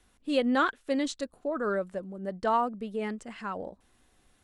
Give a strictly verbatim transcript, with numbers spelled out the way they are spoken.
He had not finished a quarter of them when the dog began to howl.